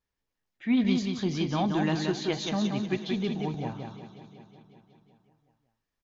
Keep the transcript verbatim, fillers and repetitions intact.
puis vice-président de l'Association des petits débrouillards.